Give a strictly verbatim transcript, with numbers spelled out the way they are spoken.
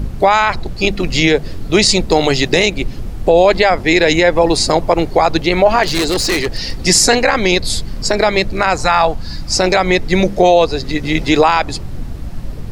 quarto, quinto dia dos sintomas de dengue, pode haver aí a evolução para um quadro de hemorragias, ou seja, de sangramentos, sangramento nasal, sangramento de mucosas, de, de, de lábios,